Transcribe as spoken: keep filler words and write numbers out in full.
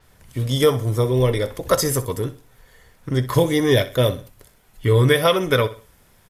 유기견 봉사 동아리가 똑같이 있었거든. 근데 거기는 약간 연애하는 데라고